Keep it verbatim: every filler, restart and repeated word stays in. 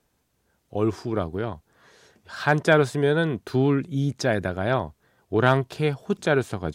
얼후라고요. 한자로 쓰면은 둘 이자에다가요 오랑캐 호자를 써가지고